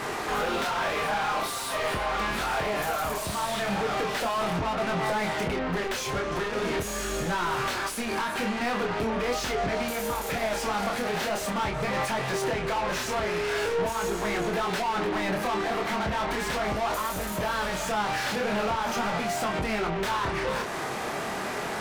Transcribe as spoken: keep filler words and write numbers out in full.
With the thought of robbing a bank to get rich, but really, nah. See, I could never do that shit. Maybe in my past life I could've just might been the type to stay gone and slave, wandering, but I'm wondering if I'm ever coming out this way. What I've been dying inside, living a lie, trying to be something I'm not.